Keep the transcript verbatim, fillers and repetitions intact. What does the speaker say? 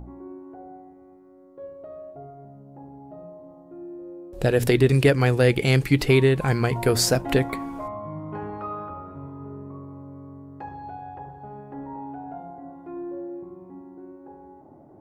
That if they didn't get my leg amputated, I might go septic.